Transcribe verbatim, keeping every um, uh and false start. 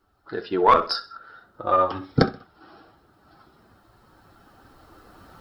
if you want. Um,